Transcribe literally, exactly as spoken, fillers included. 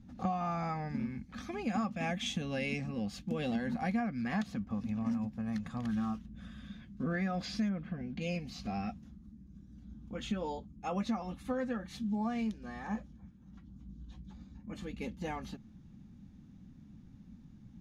Um, coming up, actually, a little spoilers, I got a massive Pokemon opening coming up real soon from GameStop, which you'll, uh, which I'll further explain that once we get down to